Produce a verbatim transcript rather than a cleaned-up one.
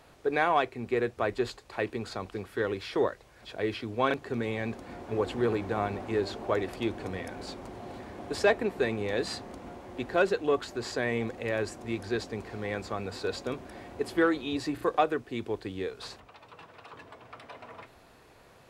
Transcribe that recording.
But now I can get it by just typing something fairly short. I issue one command, and what's really done is quite a few commands. The second thing is, because it looks the same as the existing commands on the system, it's very easy for other people to use.